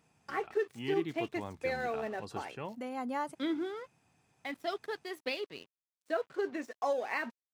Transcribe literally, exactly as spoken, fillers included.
I could still take a sparrow in a fight. 네, 안녕하세요. Mm-hmm. And so could this baby. So could this, oh, absolutely.